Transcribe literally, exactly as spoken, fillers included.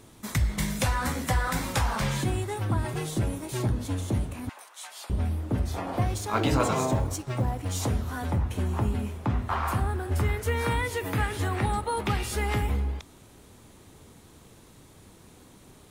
아기 사자.